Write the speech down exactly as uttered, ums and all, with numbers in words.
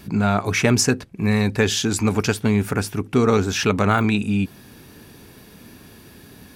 na osiemset, też z nowoczesną infrastrukturą, ze szlabanami i